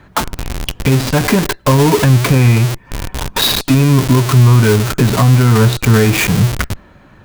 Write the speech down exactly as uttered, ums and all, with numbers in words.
A second O and K steam locomotive is under restoration.